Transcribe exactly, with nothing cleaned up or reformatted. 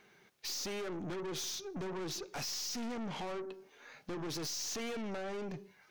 same, there was, there was a same heart. There was a same mind.